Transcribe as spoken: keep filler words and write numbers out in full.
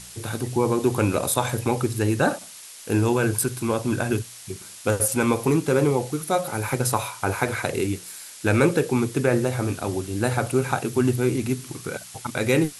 اتحاد الكوره برضه كان الاصح في موقف زي ده، اللي هو الست نقط من الاهلي والزمالك. بس لما تكون انت باني موقفك على حاجه صح، على حاجه حقيقيه، لما انت تكون متبع اللائحه من اول، اللائحه بتقول حق كل فريق يجيب حكام اجانب